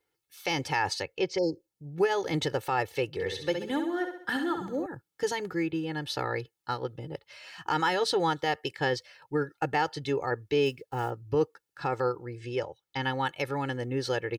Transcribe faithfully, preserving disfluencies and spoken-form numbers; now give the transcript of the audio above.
fantastic. It's a well into the five figures. But you know what? I want more because I'm greedy and I'm sorry. I'll admit it. Um, I also want that because we're about to do our big uh, book cover reveal. And I want everyone in the newsletter to